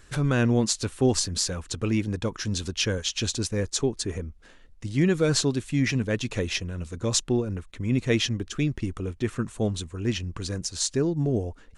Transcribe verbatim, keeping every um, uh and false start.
If a man wants to force himself to believe in the doctrines of the Church just as they are taught to him, the universal diffusion of education and of the gospel and of communication between people of different forms of religion presents a still more